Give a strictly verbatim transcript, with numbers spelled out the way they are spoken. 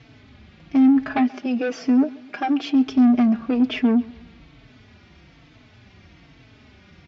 and Karthigesu, Kam Chi Kin, and Hui Chu.